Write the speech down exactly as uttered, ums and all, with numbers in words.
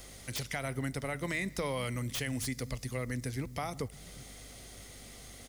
cercare argomento per argomento, non c'è un sito particolarmente sviluppato.